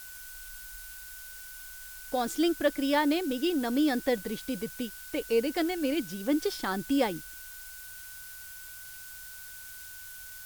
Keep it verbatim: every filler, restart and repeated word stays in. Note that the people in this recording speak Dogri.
कौंसलिङ प्रक्रिया ने मिगी नमीं अंतर्दृश्टि दित्ती ते एह्दे कन्नै मेरे जीवन च शांति आई।